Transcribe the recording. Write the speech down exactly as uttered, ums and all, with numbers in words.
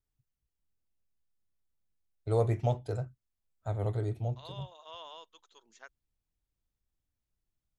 اللي هو بيتمط ده، عارف الراجل اللي بيتمط ده؟ اه اه اه دكتور مش عارف.